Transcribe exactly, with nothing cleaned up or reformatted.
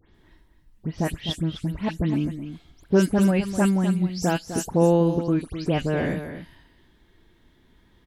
reception from happening. So in some way, someone who starts to call the group together